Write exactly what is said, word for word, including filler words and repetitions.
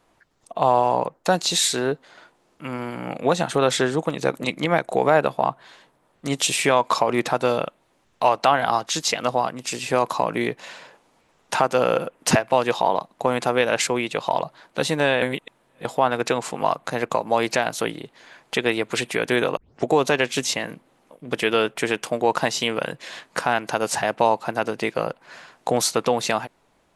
哦，但其实，嗯，我想说的是，如果你在你你买国外的话，你只需要考虑它的，哦，当然啊，之前的话，你只需要考虑它的财报就好了，关于它未来收益就好了。但现在因为换了个政府嘛，开始搞贸易战，所以这个也不是绝对的了。不过在这之前，我觉得就是通过看新闻、看它的财报、看它的这个公司的动向，